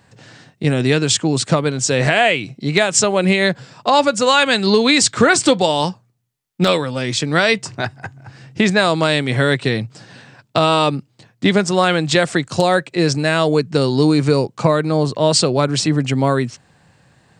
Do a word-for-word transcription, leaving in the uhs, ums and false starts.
you know, the other schools come in and say, "Hey, you got someone here, offensive lineman Luis Cristobal, no relation, right? He's now a Miami Hurricane." Um, defensive lineman Jeffrey Clark is now with the Louisville Cardinals. Also, wide receiver Jamari